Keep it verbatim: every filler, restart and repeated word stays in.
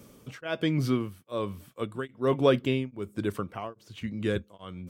the trappings of, of a great roguelike game with the different power-ups that you can get on